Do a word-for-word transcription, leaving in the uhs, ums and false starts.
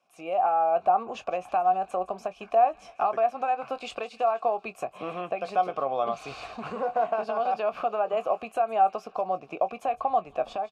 a tam už prestávania celkom sa chytať. Alebo ja som to ja to totiž prečítala ako opice. Mm-hmm, takže tak tam je problém asi. Takže môžete obchodovať aj s opicami, ale to sú komodity. Opica je komodita však.